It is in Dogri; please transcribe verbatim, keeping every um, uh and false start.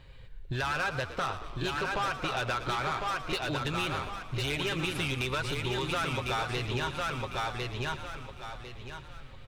लारा दत्ता एक भारती अदाकारा ते उद्यमी ना जेहड़ियां मिस यूनिवर्स दो हज़ार मुकाबले दियां मुकाबले दियां